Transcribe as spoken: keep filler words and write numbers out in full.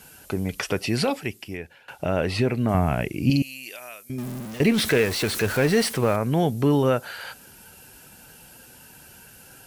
кстати, из Африки, зерна. И римское сельское хозяйство, оно было